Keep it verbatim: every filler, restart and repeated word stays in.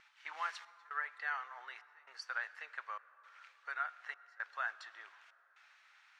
He wants me to write down only things that I think about, but not things I plan to do.